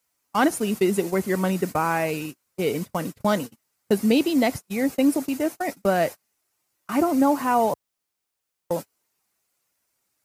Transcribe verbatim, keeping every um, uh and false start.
honestly, is it worth your money to buy it in twenty twenty? Because maybe next year things will be different, but I don't know how